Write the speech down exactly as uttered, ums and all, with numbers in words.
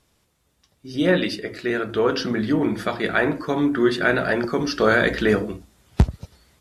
Jährlich erklären Deutsche millionenfach ihr Einkommen durch eine Einkommensteuererklärung.